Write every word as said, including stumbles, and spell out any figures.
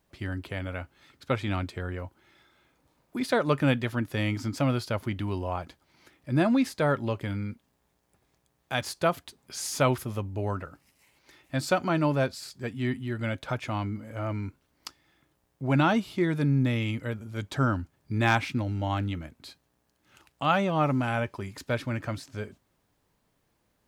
here in Canada, especially in Ontario. We start looking at different things, and some of the stuff we do a lot. And then we start looking at stuff south of the border. And something I know that's that you, you're going to touch on. Um, when I hear the name or the term national monument, I automatically, especially when it comes to the